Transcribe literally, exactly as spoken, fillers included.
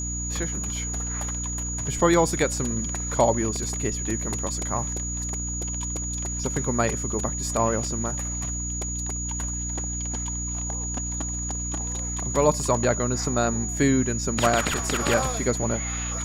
We should probably also get some car wheels just in case we do come across a car. Because I think we might if we go back to Starry or somewhere. I've got lots of zombie aggro and some um, food and some wear kits over here if you guys want to